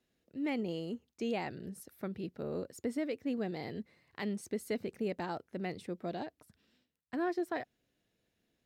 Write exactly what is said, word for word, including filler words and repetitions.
many D Ms from people, specifically women, and specifically about the menstrual products. And I was just like,